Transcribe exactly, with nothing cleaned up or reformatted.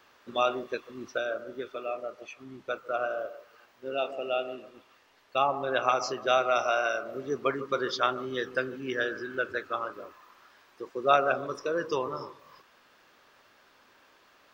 माली तकलीफ है, मुझे फलाना दुश्मनी करता है, मेरा फलानी काम मेरे हाथ से जा रहा है, मुझे बड़ी परेशानी है, तंगी है, ज़िल्लत है, कहाँ जाऊँ? तो खुदा रहमत करे तो ना।